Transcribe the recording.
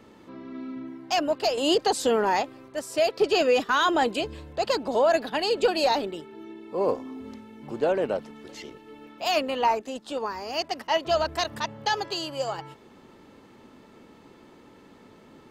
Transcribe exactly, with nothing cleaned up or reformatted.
ए मुके ई तो सुनो है तो सेठ जे विहा मंज तो के घोर घणी जुड़ी आहिनी। ओ गुदाड़े रात पूछी ए इन लाइ थी चुवाए तो घर जो वखर खत्म थी वियो है।